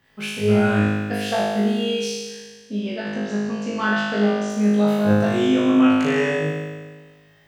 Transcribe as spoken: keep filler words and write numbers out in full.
a fechar Paris e agora estamos a continuar a espalhar o senhor de lá fora. Está aí, é uma marca